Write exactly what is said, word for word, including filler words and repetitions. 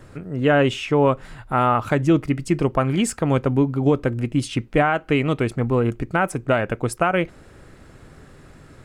Я еще а, ходил к репетитору по английскому, это был год так две тысячи пятый, ну, то есть мне было лет пятнадцать, да, я такой старый.